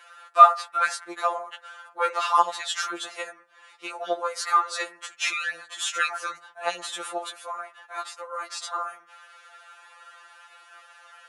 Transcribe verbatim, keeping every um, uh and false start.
But blessed be God, when the heart is true to him, he always comes in to cheer, to strengthen, and to fortify at the right time.